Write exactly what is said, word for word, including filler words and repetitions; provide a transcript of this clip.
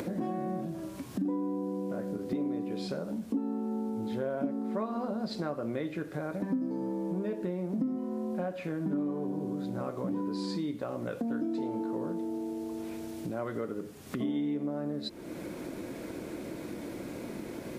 Back to the D major seven. Jack Frost, now the major pattern, nipping at your nose. Now going to the C dominant thirteen chord. Now we go to the B minor.